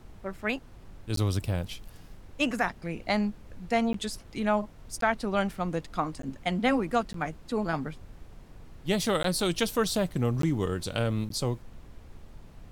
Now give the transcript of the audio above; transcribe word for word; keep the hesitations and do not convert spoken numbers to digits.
for free. There's always a catch. Exactly. And then you just, you know, start to learn from that content. And then we go to my tool numbers. Yeah, sure. Uh, so just for a second on Rewords. Um, so